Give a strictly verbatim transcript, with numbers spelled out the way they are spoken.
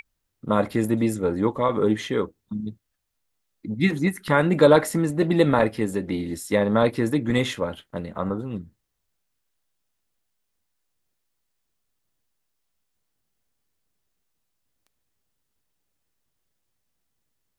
Merkezde biz varız. Yok abi, öyle bir şey yok. Biz, biz kendi galaksimizde bile merkezde değiliz. Yani merkezde güneş var. Hani anladın mı?